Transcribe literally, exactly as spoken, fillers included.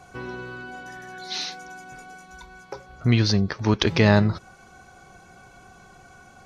I'm using wood again.